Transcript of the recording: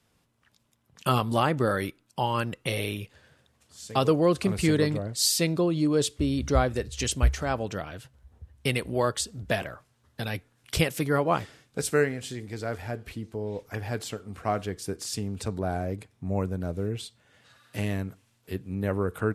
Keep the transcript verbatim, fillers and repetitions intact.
um, library on a single, Otherworld Computing single, single U S B drive that's just my travel drive, and it works better. And I can't figure out why. That's very interesting because I've had people, I've had certain projects that seem to lag more than others, and it never occurred